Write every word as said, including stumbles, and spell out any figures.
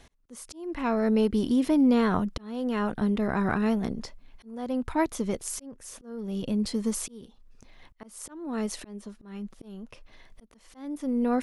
The steam power may be even now dying out under our island, and letting parts of it sink slowly into the sea, as some wise friends of mine think that the fens in Norfolk